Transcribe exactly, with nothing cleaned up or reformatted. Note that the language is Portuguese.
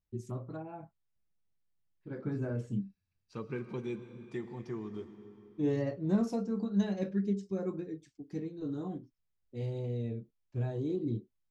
E só pra, pra coisa assim. Só pra ele poder ter o conteúdo. É, não só ter o, con- não, é porque, tipo, era o, gan- tipo, querendo ou não, é, para ele.